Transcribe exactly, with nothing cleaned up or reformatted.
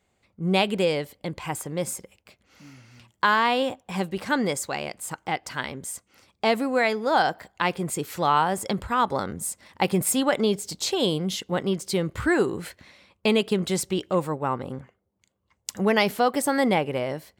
negative and pessimistic. Mm-hmm. I have become this way at at times. Everywhere I look, I can see flaws and problems. I can see what needs to change, what needs to improve, and it can just be overwhelming. When I focus on the negative,